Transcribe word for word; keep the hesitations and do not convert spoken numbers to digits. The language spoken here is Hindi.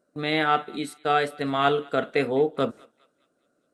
में आप इसका इस्तेमाल करते हो कभी?